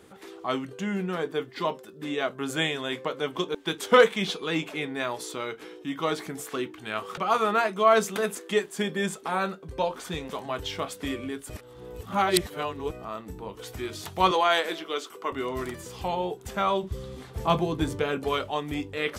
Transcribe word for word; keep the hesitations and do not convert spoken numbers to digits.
I do know they've dropped the uh, Brazilian league, but they've got the, the Turkish league in now, so you guys can sleep now. But other than that, guys, let's get to this unboxing. Got my trusty Let's I found what unbox this. By the way, as you guys could probably already tell, I bought this bad boy on the X